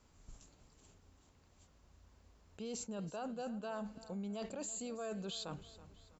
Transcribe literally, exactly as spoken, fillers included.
песня да да да у меня красивая душа